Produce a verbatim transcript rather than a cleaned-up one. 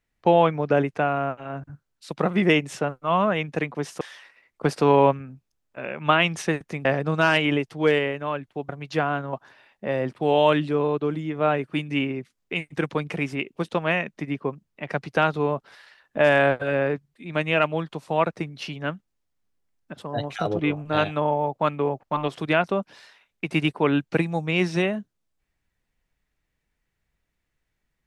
po' in modalità sopravvivenza, no? Entri in questo, questo mh, eh, mindset, in- eh, non hai le tue, no, il tuo parmigiano, eh, il tuo olio d'oliva e quindi entri un po' in crisi. Questo a me, ti dico, è capitato eh, in maniera molto forte in Cina. Eh, Sono stato lì cavolo, un eh. anno quando, quando ho studiato e ti dico, il primo mese